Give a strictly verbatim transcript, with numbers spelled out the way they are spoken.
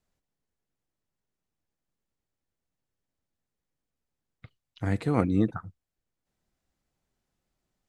Ay, qué bonito.